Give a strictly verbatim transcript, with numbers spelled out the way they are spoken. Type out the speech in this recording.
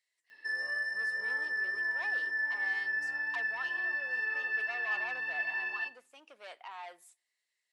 was really, really great. And I want you to really think, they got a lot out of it, and I want you to think of it as